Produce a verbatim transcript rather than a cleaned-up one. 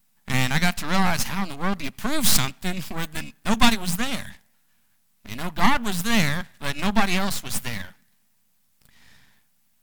And I got to realize, how in the world do you prove something where the, nobody was there? You know, God was there, but nobody else was there.